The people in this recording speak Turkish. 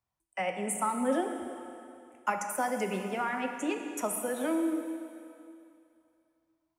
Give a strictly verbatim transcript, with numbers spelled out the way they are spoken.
Ee, insanların artık sadece bilgi vermek değil, tasarım